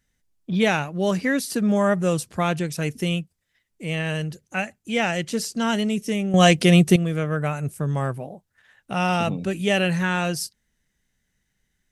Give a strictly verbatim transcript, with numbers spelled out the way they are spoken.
Yeah, well, here's to more of those projects, I think. And I, yeah, it's just not anything like anything we've ever gotten from Marvel. Uh, mm-hmm. But yet it has